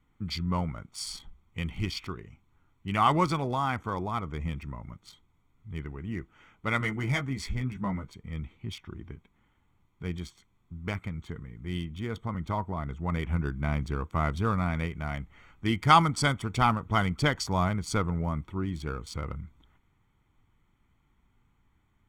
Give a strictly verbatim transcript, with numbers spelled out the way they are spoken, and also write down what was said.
hinge moments in history. You know, I wasn't alive for a lot of the hinge moments, neither were you. But I mean, we have these hinge moments in history that they just beckon to me. The G S Plumbing talk line is one eight hundred nine oh five oh nine eight nine. The Common Sense Retirement Planning text line is seven one three oh seven.